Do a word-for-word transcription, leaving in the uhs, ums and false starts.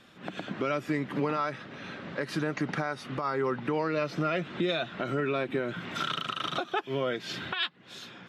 But I think when I accidentally passed by your door last night, yeah, I heard like a voice.